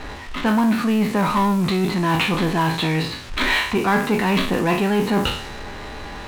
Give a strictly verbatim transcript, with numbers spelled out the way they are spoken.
Someone flees their home due to natural disasters. The Arctic ice that regulates our